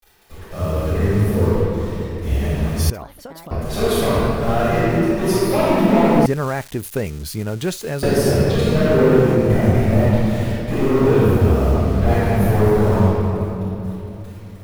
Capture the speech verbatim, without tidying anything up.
uh, the day before, and myself. So it's fun. So it's fun. Uh, it, it's fun. Interactive things, you know, just as I said, just another way to connect, do a little bit of uh, back and forth.